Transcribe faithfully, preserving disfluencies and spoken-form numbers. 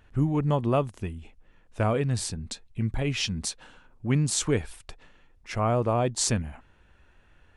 Who would not love thee, thou innocent, impatient, wind-swift, child-eyed sinner?